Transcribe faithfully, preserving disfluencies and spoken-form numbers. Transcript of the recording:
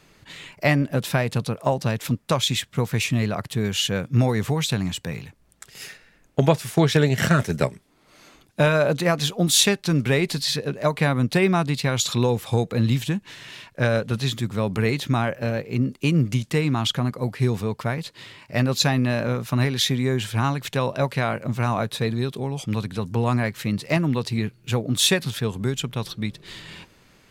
En het feit dat er altijd fantastische professionele acteurs uh, mooie voorstellingen spelen. Om wat voor voorstellingen gaat het dan? Uh, het, ja, het is ontzettend breed. Het is, elk jaar hebben we een thema. Dit jaar is het geloof, hoop en liefde. Uh, dat is natuurlijk wel breed, maar uh, in, in die thema's kan ik ook heel veel kwijt. En dat zijn uh, van hele serieuze verhalen. Ik vertel elk jaar een verhaal uit de Tweede Wereldoorlog, omdat ik dat belangrijk vind. En omdat hier zo ontzettend veel gebeurt op dat gebied.